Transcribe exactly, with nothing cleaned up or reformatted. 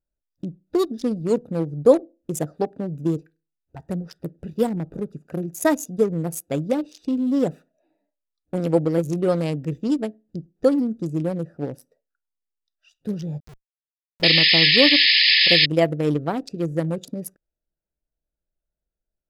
И тут же юркнул в дом и захлопнул дверь, потому что прямо против крыльца сидел настоящий лев. У него была зеленая грива и тоненький зеленый хвост. «Что же это?» – бормотал ежик, разглядывая льва через замочную скважину.